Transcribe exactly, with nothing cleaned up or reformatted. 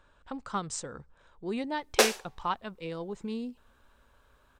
Come, come, sir, will you not take a pot of ale with me?